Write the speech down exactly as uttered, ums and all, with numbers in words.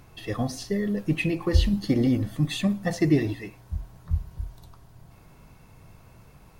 Différentiel est une équation qui lie une fonction à ses dérivées.